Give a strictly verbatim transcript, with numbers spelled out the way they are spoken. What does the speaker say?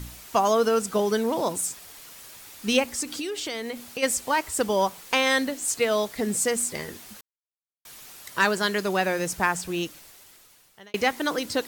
follow those golden rules. The execution is flexible and still consistent. I was under the weather this past week, and I definitely took